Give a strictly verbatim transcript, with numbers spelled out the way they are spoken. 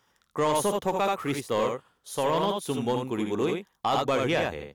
ক্ৰছত থকা খ্ৰীষ্টৰ চৰণত চুম্বন কৰিবলৈ আগবাঢ়ি আহে।